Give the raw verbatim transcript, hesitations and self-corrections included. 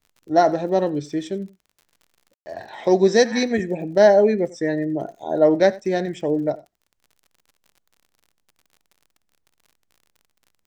لا بحب العب بلاي ستيشن. حجوزات دي مش بحبها قوي، بس يعني ما... لو جت يعني مش هقول لا.